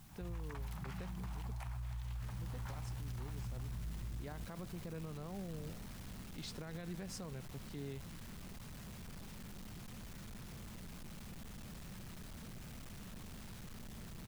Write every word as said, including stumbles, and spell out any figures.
muito, muito, muito clássico do jogo, sabe? E acaba que, querendo ou não, estraga a diversão, né? Porque